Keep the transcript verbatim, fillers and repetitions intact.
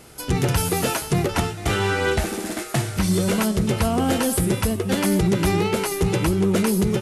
Yaman kara sikat